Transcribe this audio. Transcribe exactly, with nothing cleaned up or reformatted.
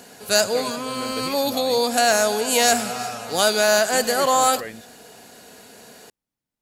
فأمه هاوية وما أدراك